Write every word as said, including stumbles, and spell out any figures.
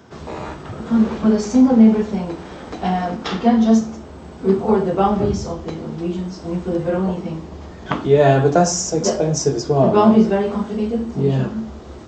For the single neighbor thing, um, you can just record the boundaries of the regions. I mean, for the Veroni thing. Yeah, but that's expensive the, as well. The boundary is very complicated. Yeah.